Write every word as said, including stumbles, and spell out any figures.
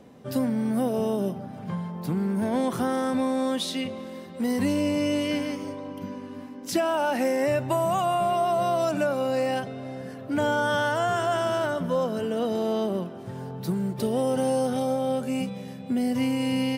तुम हो तुम हो खामोशी मेरी, चाहे बोलो या ना बोलो, तुम तो रहोगी मेरी।